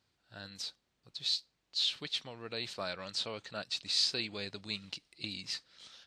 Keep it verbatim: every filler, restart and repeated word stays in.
and I'll just switch my relief layer on so I can actually see where the wing is.